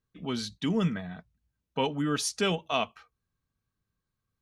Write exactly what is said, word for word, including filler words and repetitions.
was doing that, but we were still up